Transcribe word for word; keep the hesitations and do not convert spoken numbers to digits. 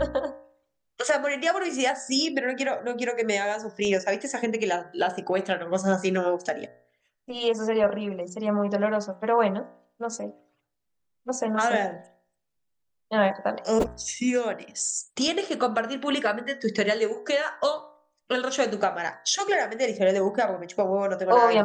O sea, moriría por obesidad sí, pero no quiero, no quiero que me haga sufrir. O sea, ¿viste esa gente que la, la secuestran o cosas así? No me gustaría. Sí, eso sería horrible, sería muy doloroso, pero bueno, no sé, no sé, no A sé. ver, A ver, dale. opciones. Tienes que compartir públicamente tu historial de búsqueda o el rollo de tu cámara. Yo claramente el historial de búsqueda porque me chupa huevo, no tengo nada de